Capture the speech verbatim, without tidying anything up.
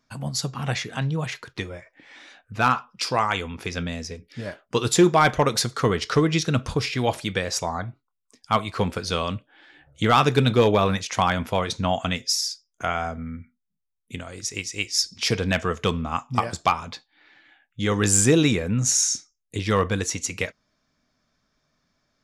I won so bad. I should. I knew I should, could do it. That triumph is amazing. Yeah. But the two byproducts of courage. Courage is going to push you off your baseline, out your comfort zone. You're either going to go well and it's triumph, or it's not, and it's um, you know, it's it's it's should have never have done that. That yeah. was bad. Your resilience is your ability to get